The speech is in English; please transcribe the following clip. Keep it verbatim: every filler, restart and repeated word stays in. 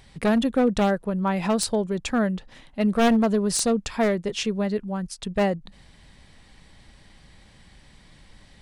It began to grow dark when my household returned, and grandmother was so tired that she went at once to bed.